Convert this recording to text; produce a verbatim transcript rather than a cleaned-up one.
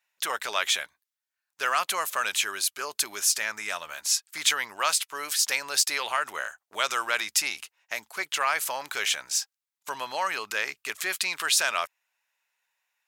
Outdoor Collection. Their outdoor furniture is built to withstand the elements, featuring rust-proof stainless steel hardware, weather-ready teak, and quick-dry foam cushions. For Memorial Day, get fifteen percent off